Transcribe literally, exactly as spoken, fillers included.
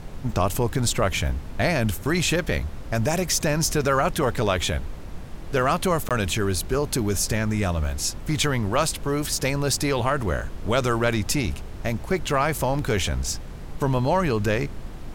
thoughtful construction, and free shipping. And that extends to their outdoor collection. Their outdoor furniture is built to withstand the elements, featuring rust-proof stainless steel hardware, weather-ready teak, and quick-dry foam cushions. For Memorial Day,